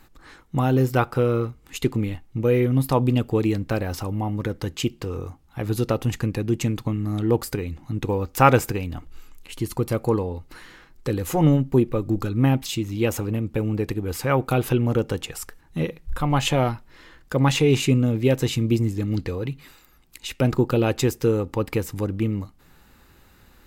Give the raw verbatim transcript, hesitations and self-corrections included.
Mai ales dacă, știi cum e, băi, eu nu stau bine cu orientarea sau m-am rătăcit. Ai văzut atunci când te duci într-un loc străin, într-o țară străină, știi, scoți acolo telefonul, pui pe Google Maps și zi, ia să vedem pe unde trebuie să iau, că altfel mă rătăcesc. E, cam așa, cam așa e și în viață și în business de multe ori. Și pentru că la acest podcast vorbim